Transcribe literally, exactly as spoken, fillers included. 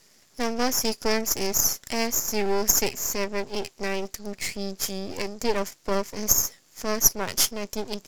Number sequence is S zero six seven eight nine two three G and date of birth is first March nineteen eighty